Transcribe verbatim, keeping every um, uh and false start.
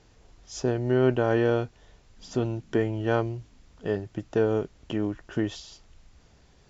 Samuel Dyer Soon Peng Yam and Peter Gilchrist